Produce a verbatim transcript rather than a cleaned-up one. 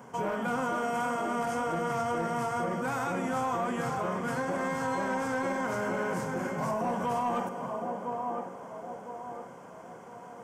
دریای غمه